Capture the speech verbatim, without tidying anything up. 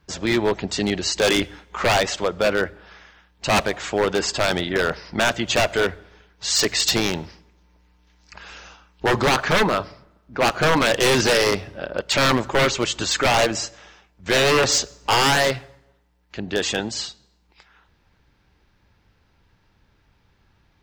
As we will continue to study Christ, what better topic for this time of year? Matthew chapter sixteen. Well, glaucoma. Glaucoma is a, a term, of course, which describes various eye conditions